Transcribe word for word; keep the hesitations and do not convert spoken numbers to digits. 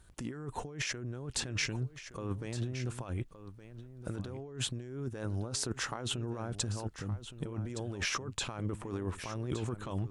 The Iroquois showed no intention of abandoning the fight, and the Delawares knew that unless their tribesmen arrived to help them, it would be only a short time before they were finally overcome